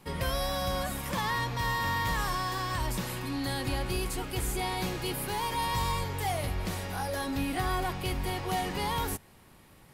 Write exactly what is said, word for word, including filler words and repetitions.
Luz jamás. Nadie ha dicho que sea indiferente a la mirada que te vuelve a